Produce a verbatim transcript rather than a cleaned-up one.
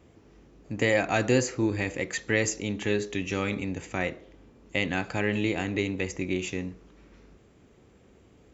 there are others who have expressed interest to join in the fight and are currently under investigation